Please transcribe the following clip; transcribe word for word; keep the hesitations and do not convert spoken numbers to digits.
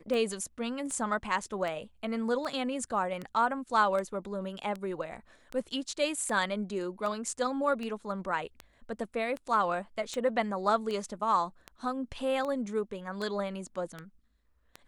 days of spring and summer passed away, and in little Annie's garden autumn flowers were blooming everywhere, with each day's sun and dew growing still more beautiful and bright. But the fairy flower, that should have been the loveliest of all, hung pale and drooping on little Annie's bosom.